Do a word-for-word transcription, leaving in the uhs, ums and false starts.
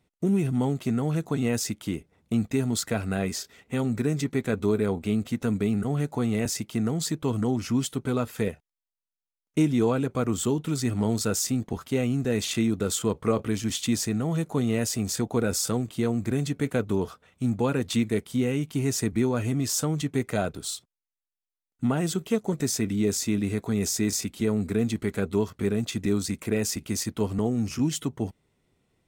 Um irmão que não reconhece que, em termos carnais, é um grande pecador é alguém que também não reconhece que não se tornou justo pela fé. Ele olha para os outros irmãos assim porque ainda é cheio da sua própria justiça e não reconhece em seu coração que é um grande pecador, embora diga que é e que recebeu a remissão de pecados. Mas o que aconteceria se ele reconhecesse que é um grande pecador perante Deus e cresce que se tornou um justo por